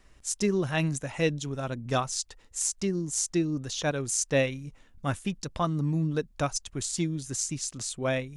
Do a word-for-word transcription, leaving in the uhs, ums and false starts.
Still hangs the hedge without a gust, still, still the shadows stay. My feet upon the moonlit dust pursues the ceaseless way.